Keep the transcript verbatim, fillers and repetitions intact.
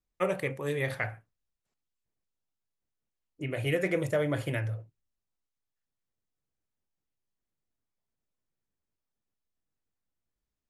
horas que puedes viajar. Imagínate que me estaba imaginando.